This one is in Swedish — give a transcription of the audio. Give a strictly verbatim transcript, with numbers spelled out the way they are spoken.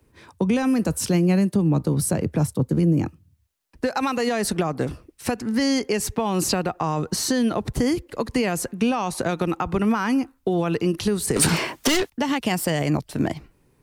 Och glöm inte att slänga din tomma dosa i plaståtervinningen. Du, Amanda, jag är så glad du. För att vi är sponsrade av Synoptik och deras glasögonabonnemang All Inclusive. Du, det här kan jag säga är något för mig.